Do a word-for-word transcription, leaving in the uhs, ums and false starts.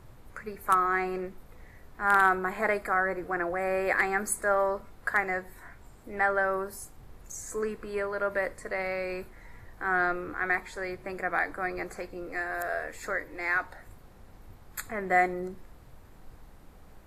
pretty fine. Um, my headache already went away. I am still kind of mellow, sleepy a little bit today. Um, I'm actually thinking about going and taking a short nap and then